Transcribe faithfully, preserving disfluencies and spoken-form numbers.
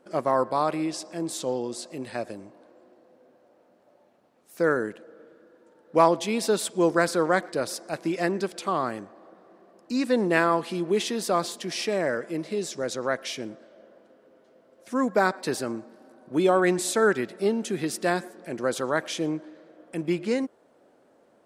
of our bodies and souls in heaven. Third, while Jesus will resurrect us at the end of time, even now he wishes us to share in his resurrection. Through baptism, we are inserted into his death and resurrection and begin